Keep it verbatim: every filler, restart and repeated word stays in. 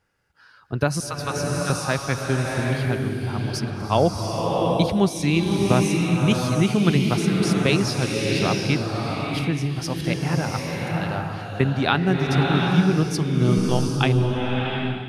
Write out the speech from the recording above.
Und das ist das, was das Sci-Fi-Film für mich halt irgendwie haben muss. Ich brauche ich muss sehen, was nicht nicht unbedingt, was im Space halt irgendwie so abgeht. Ich will sehen, was auf der Erde abgeht, Alter. Wenn die anderen die Technologie benutzen, um 'ne um ein